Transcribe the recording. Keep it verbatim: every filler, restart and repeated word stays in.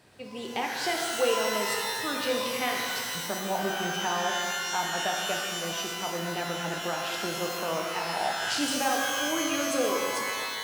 The excess weight on this Persian cat. From what we can tell, um, our best guesstimate is she's probably never had a brush through her fur at all. She's about four years old.